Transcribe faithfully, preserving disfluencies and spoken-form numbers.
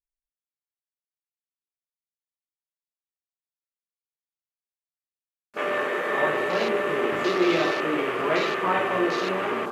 Our flame crew, see the, uh, the brake pipe on the ceiling?